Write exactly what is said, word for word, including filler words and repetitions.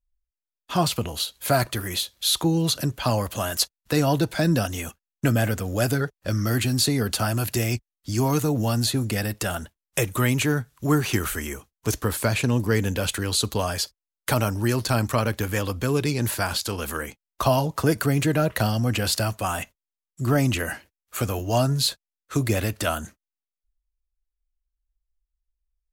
Hospitals, factories, schools, and power plants, they all depend on you. No matter the weather, emergency, or time of day, you're the ones who get it done. At Grainger, we're here for you with professional-grade industrial supplies. Count on real-time product availability and fast delivery. Call, click Grainger dot com, or just stop by. Grainger, for the ones who get it done.